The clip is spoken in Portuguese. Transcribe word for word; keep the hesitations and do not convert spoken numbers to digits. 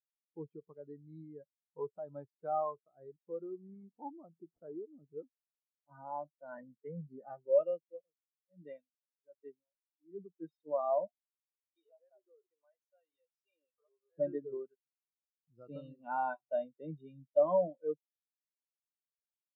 curtiu pra academia, ou sai mais calça. Aí eles foram me informando o que que saiu, não, entendeu? Ah, tá, entendi. Agora eu tô entendendo. Já teve um filho do pessoal e já sabia o que mais saía. Sim, vendedores. Exatamente. Sim, ah, tá, entendi. Então, eu